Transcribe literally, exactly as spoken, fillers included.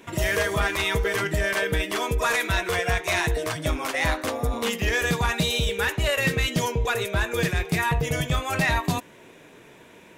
Diere wani obero diere menyom kware Manuela ke atino nyomole ako. Diere wani man diere menyom kware Manuela ke atino nyomole ako.